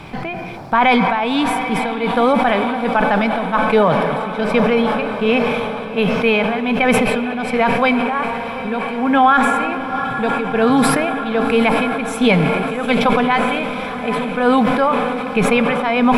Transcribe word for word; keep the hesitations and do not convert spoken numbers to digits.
para el país y sobre todo para algunos departamentos más que otros. Y yo siempre dije que este, realmente a veces uno no se da cuenta lo que uno hace, lo que produce y lo que la gente siente. Creo que el chocolate es un producto que siempre sabemos